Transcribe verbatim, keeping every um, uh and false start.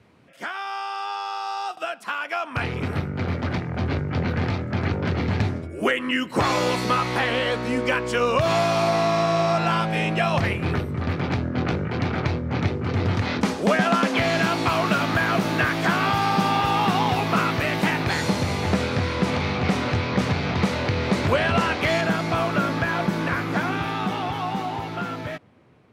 Call the Tiger Man. When you cross my path, you got your whole life in your hand. Well, I get up on the mountain, I call my big hat back. Well, I get up on the mountain, I call my big